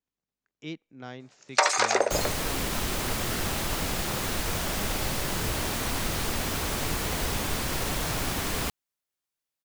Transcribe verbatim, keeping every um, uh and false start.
eight nine six one.